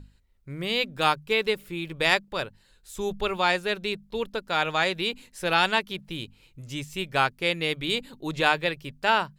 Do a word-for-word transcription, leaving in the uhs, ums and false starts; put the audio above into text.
में गाह्कै दे फीडबैक पर सुपरवाइज़र दी तुर्त कारवाई दी सराह्‌ना कीती जिस्सी गाह्कै ने बी उजागर कीता।